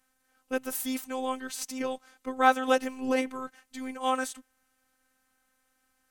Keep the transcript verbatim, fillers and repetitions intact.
Let the thief no longer steal, but rather let him labor, doing honest